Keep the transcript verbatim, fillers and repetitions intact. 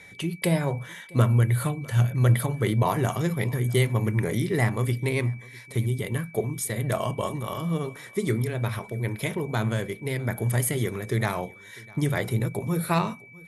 trí cao, mà mình không thể mình không bị bỏ lỡ cái khoảng thời gian mà mình nghỉ làm ở Việt Nam, thì như vậy nó cũng sẽ đỡ bỡ ngỡ hơn. Ví dụ như là bà học một ngành khác luôn, bà về Việt Nam bà cũng phải xây dựng lại từ đầu, như vậy thì nó cũng hơi khó.